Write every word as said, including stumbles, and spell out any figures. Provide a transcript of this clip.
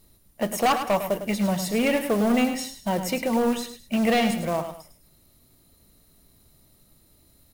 It slachtoffer is mei swiere ferwûnings nei it sikehûs yn Greensbrocht.